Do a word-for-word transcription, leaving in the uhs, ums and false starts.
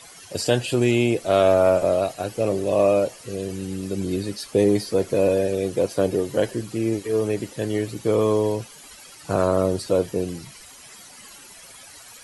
Essentially, uh, I've done a lot in the music space. Like I got signed to a record deal maybe ten years ago. Um, so I've been